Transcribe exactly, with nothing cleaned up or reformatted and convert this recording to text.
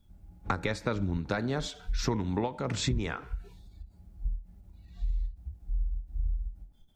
Aquestes muntanyes són un bloc hercinià.